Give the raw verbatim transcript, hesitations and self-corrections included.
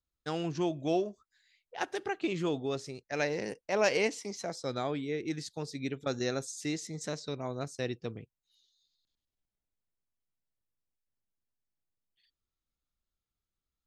não jogou. Até para quem jogou, assim, ela é, ela é sensacional e é- eles conseguiram fazer ela ser sensacional na série também.